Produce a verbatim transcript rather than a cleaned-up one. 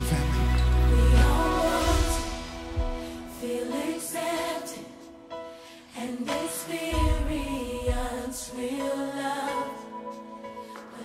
Family. We all want to feel accepted and experience real love.